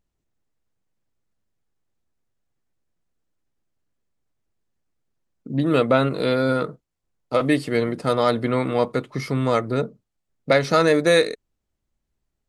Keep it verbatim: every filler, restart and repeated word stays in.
Bilmiyorum ben e, tabii ki benim bir tane albino muhabbet kuşum vardı. Ben şu an evde